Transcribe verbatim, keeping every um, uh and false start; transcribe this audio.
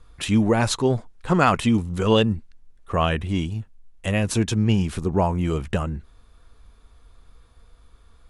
"You rascal! Come out, you villain!" cried he, "and answer to me for the wrong you have done."